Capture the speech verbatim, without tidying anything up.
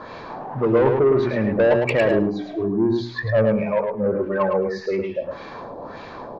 The loafers and bulk caddies were used to hanging out near the railway station.